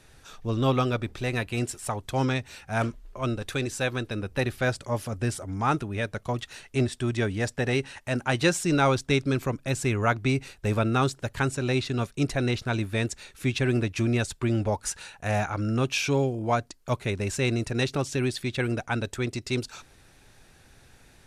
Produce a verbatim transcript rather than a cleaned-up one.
will no longer be playing against Sao Tome um, on the twenty-seventh and the thirty-first of uh, this month. We had the coach in studio yesterday, and I just see now a statement from S A Rugby. They've announced the cancellation of international events featuring the Junior Springboks. Uh, I'm not sure what... Okay, they say an international series featuring the under twenty teams